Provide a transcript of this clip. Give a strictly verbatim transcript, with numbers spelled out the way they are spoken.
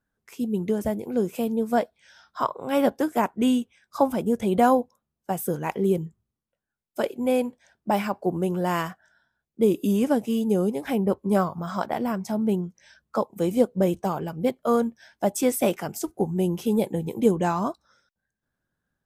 Khi mình đưa ra những lời khen như vậy, họ ngay lập tức gạt đi, không phải như thế đâu, và sửa lại liền. Vậy nên, bài học của mình là để ý và ghi nhớ những hành động nhỏ mà họ đã làm cho mình, cộng với việc bày tỏ lòng biết ơn và chia sẻ cảm xúc của mình khi nhận được những điều đó.